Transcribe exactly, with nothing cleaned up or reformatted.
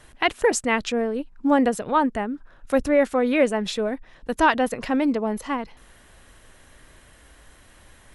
At first, naturally, one doesn't want them. For three or four years, I'm sure, the thought doesn't come into one's head.